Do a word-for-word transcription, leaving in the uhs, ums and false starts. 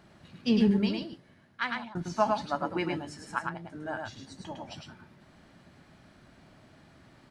Even me. I hadn't thought of other women since I met the merchant's daughter.